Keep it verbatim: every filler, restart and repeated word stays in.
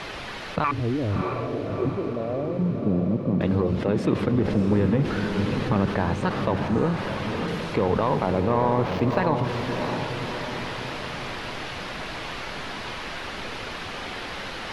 Tao thấy là ví dụ nó kiểu nó còn ảnh hưởng tới sự phân biệt vùng miền ấy, hoặc là cả sắc tộc nữa, kiểu đó phải là do chính sách không?